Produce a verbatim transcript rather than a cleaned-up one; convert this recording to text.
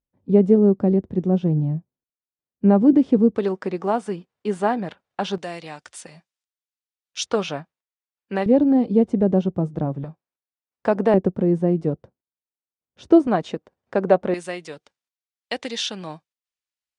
Я делаю Колет предложение. На выдохе выпалил кореглазый и замер, ожидая реакции. Что же? Наверное, я тебя даже поздравлю. Когда это произойдет? Что значит, когда произойдет? Это решено.